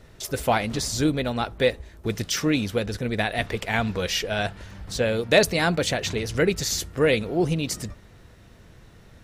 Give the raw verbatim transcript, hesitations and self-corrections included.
the fight and just zoom in on that bit with the trees where there's going to be that epic ambush. Uh, so there's the ambush actually. It's ready to spring. All he needs to